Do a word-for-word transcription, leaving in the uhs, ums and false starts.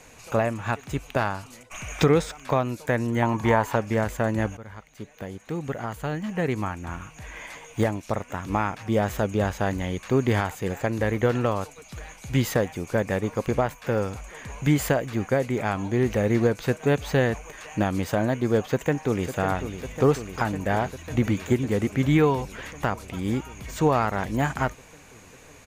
klaim hak cipta. Terus konten yang biasa-biasanya berhak cipta itu berasalnya dari mana? Yang pertama, biasa-biasanya itu dihasilkan dari download, bisa juga dari copy paste, bisa juga diambil dari website-website. Nah, misalnya di website kan tulisan, terus Anda dibikin jadi video, tapi suaranya